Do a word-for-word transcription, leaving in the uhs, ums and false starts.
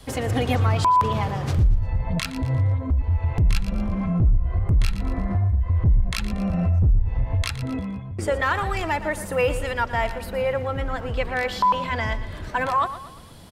person is gonna get my shitty head up. So not only am I persuasive enough that I persuaded a woman to let me give her a shitty henna, but I'm also